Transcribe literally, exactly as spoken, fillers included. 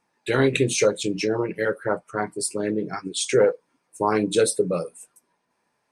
During construction, German aircraft practiced landing on the strip, flying just above.